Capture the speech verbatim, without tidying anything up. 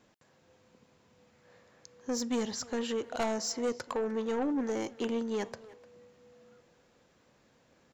сбер скажи а светка у меня умная или нет